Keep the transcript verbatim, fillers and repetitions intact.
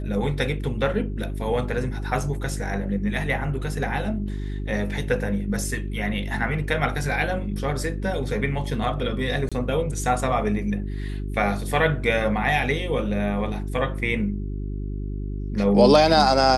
لو انت جبته مدرب، لا فهو انت لازم هتحاسبه في كاس العالم، لان الاهلي عنده كاس العالم آه، في حته تانيه. بس يعني احنا عمالين نتكلم على كاس العالم في شهر ستة، وسايبين ماتش النهارده لو بين الاهلي وصن داونز الساعه سبعة بالليل ده. فهتتفرج آه، معايا عليه ولا ولا هتتفرج فين لو والله انا انا